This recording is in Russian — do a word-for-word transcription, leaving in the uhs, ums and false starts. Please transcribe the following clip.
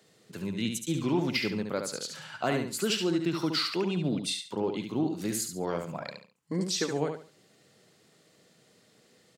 Внедрить игру в учебный процесс. Арин, слышала ли ты хоть что-нибудь про игру This War of Mine? Ничего.